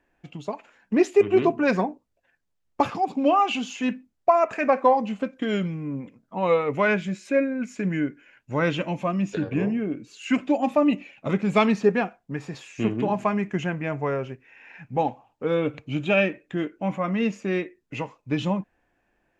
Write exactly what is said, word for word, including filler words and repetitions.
tout ça. Mais c'était plutôt Mhm. plaisant. Par contre, moi, je suis pas très d'accord du fait que hum, euh, voyager seul, c'est mieux. Voyager en famille, c'est bien D'accord. mieux. Surtout en famille. Avec les amis, c'est bien, mais c'est surtout en Mhm. famille que j'aime bien voyager. Bon, euh, je dirais que en famille, c'est genre des gens.